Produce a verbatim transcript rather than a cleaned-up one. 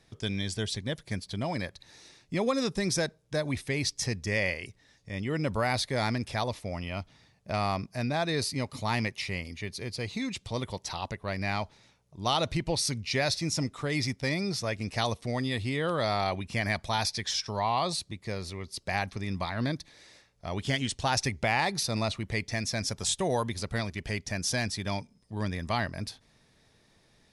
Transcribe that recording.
Then is there significance to knowing it? You know, one of the things that, that we face today, and you're in Nebraska, I'm in California, um, and that is, you know, climate change. It's it's a huge political topic right now. A lot of people suggesting some crazy things, like in California here, uh, we can't have plastic straws because it's bad for the environment. Uh, we can't use plastic bags unless we pay ten cents at the store, because apparently if you pay ten cents, you don't ruin the environment.